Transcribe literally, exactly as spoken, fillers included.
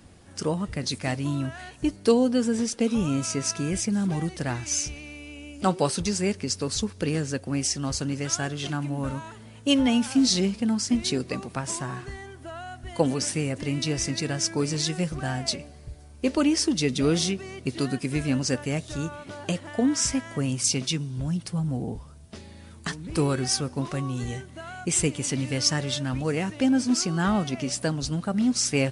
troca de carinho e todas as experiências que esse namoro traz. Não posso dizer que estou surpresa com esse nosso aniversário de namoro e nem fingir que não senti o tempo passar. Com você aprendi a sentir as coisas de verdade. E por isso o dia de hoje e tudo que vivemos até aqui é consequência de muito amor. Adoro sua companhia e sei que esse aniversário de namoro é apenas um sinal de que estamos num caminho certo